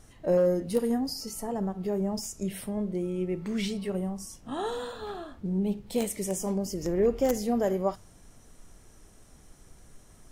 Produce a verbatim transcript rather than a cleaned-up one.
Euh, Duriance, c'est ça, la marque Duriance. Ils font des bougies Duriance. Oh, mais qu'est-ce que ça sent bon. Si vous avez l'occasion d'aller voir